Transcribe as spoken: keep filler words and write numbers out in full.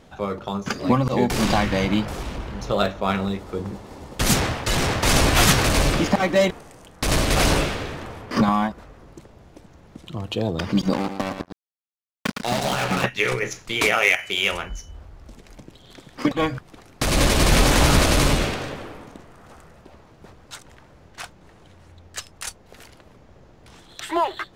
for constantly. One of the orcs tagged eighty. Until I finally couldn't. He's tagged eighty. No. Oh, jelly. All I wanna do is feel your feelings. Window. Smoke!